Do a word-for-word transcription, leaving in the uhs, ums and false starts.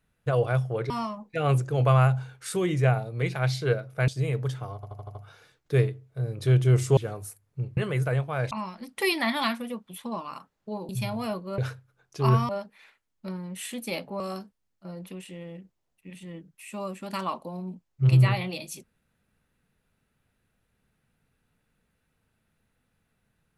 那我还活着，哦，这样子跟我爸妈说一下，没啥事，反正时间也不长。对，嗯，就就是说这样子，嗯，反正每次打电话也是，哦，那对于男生来说就不错了。我以前我嗯，有个就是嗯师姐过，呃，就是就是说说她老公给家里嗯人联系。